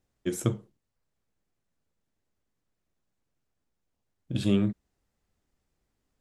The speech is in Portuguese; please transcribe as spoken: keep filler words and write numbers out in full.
Isso. Gente,